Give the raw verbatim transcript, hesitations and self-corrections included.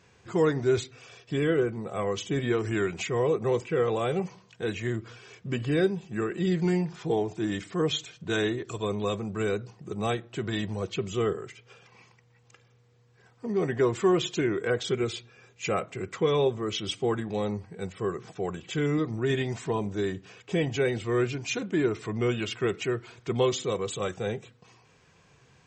Recording this here in our studio here in Charlotte, North Carolina, as you begin your evening for the first day of unleavened bread, the night to be much observed. I'm going to go first to Exodus chapter twelve, verses forty-one and forty-two. I'm reading from the King James Version. Should be a familiar scripture to most of us, I think.